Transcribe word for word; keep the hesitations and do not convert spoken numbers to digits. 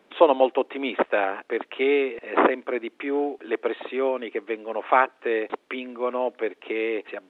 Sono molto ottimista perché sempre di più le pressioni che vengono fatte spingono perché si